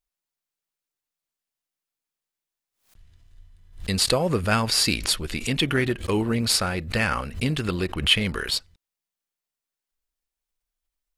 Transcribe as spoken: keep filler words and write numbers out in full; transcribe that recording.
Install the valve seats with the integrated O-ring side down into the liquid chambers.